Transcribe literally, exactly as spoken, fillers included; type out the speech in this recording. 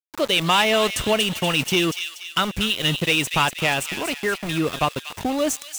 Cinco de Mayo twenty twenty-two. I'm Pete, and in today's podcast, we want to hear from you about the coolest